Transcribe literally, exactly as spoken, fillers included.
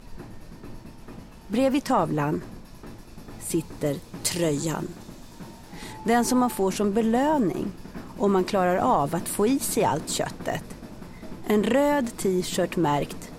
Bredvid tavlan sitter tröjan. Den som man får som belöning om man klarar av att få i sig allt köttet. En röd t-shirt märkt